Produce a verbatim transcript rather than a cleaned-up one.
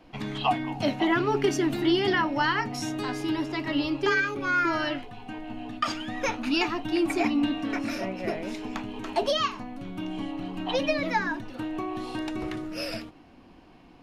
Esperamos que se enfríe la wax, así no está caliente, por diez a quince minutos. Okay. diez minutos.